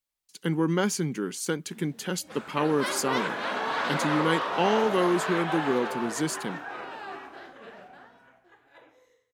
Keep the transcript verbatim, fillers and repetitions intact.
and were messengers sent to contest the power of Sauron, and to unite all those who had the will to resist him.